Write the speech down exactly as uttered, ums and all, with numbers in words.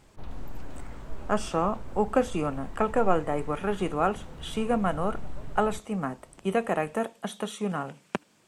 Açò ocasiona que el cabal d'aigües residuals siga menor a l'estimat i de caràcter estacional.